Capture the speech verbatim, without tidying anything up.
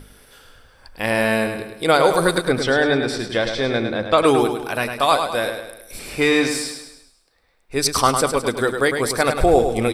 And, you know, I overheard the concern and the suggestion, and I thought it would, and I thought that his his concept of the grip break was kind of cool. You know,